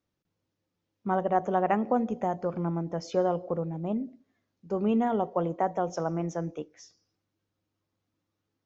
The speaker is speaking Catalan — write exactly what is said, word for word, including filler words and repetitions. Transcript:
Malgrat la gran quantitat d'ornamentació del coronament, domina la qualitat dels elements antics.